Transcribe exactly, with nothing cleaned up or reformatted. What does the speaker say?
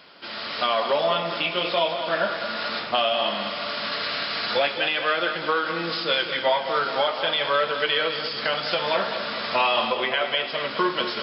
Uh, Roland EcoSolve printer. Um, like many of our other conversions, uh, if you've offered, watched any of our other videos, this is kind of similar, um, but we have made some improvements.